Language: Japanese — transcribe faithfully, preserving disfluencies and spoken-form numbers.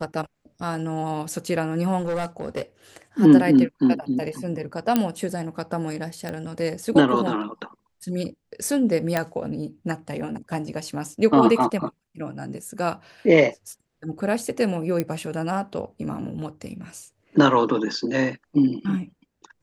方も、あの、そちらの日本語学校でうん働いてる方だっうんうんうん。たり、住んでる方も、駐在の方もいらっしゃるので、すごなるほど、く本当になるほど。住み、住んで都になったような感じがします。旅行できてももああ、ちろんなんですが、ええ、でも暮らしてても良い場所だなと今も思っています。なるほどですね。うんうん。はい。